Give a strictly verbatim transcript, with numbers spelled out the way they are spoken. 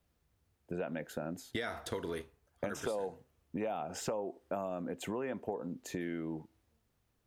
Does that make sense? Yeah, totally. one hundred percent. And so, yeah, so um, it's really important to